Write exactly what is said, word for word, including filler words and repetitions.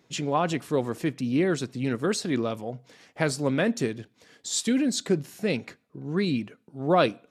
teaching logic for over fifty years at the university level, has lamented students could think, read, write,